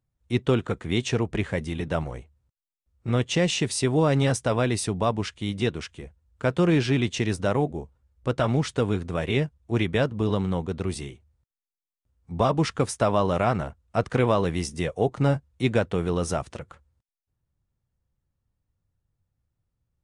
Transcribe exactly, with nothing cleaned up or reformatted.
и только к вечеру приходили домой. Но чаще всего они оставались у бабушки и дедушки, которые жили через дорогу, потому что в их дворе у ребят было много друзей. Бабушка вставала рано, открывала везде окна и готовила завтрак.